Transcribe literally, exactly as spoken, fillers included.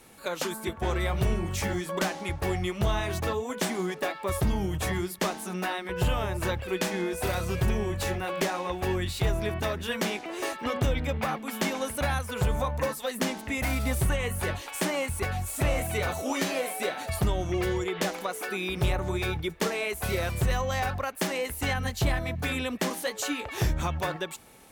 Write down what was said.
Хожу, с тех пор я мучаюсь, брат, не понимаю, что учу. И так по случаю с пацанами джойнт закручу. И сразу тучи над головой исчезли в тот же миг. Но только попустила сразу же, вопрос возник впереди. Сессия, сессия, сессия, охуесия. Снова у ребят хвосты, нервы и депрессия. Целая процессия, ночами пилим курсачи, а под общ...